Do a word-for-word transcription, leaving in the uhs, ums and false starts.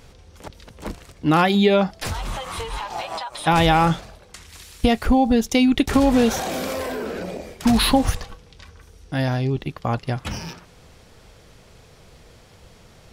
Na, ihr. Ja, ja. Der Kürbis, der gute Kürbis. Du Schuft. Naja, gut, ich warte ja.